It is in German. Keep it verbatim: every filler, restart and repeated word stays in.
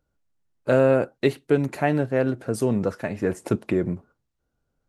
Äh, ich bin keine reelle Person, das kann ich dir als Tipp geben.